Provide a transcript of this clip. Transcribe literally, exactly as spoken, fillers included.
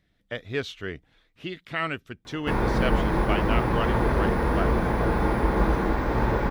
at history. He accounted for two interceptions by not running the right play.